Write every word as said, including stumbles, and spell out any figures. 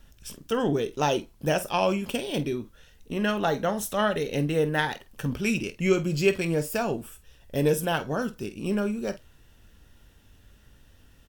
through it. Like, that's all you can do. You know, like, don't start it and then not complete it. You'll be gypping yourself, and it's not worth it. You know, you got...